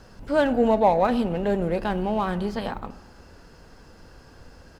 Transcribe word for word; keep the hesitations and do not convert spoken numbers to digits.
เพื่อนกูมาบอกว่าเห็นมันเดินอยู่ด้วยกันเมื่อวานที่สยาม